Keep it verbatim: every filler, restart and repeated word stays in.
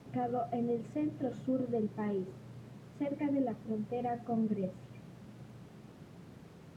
ubicado en el centro-sur del país, cerca de la frontera con Grecia.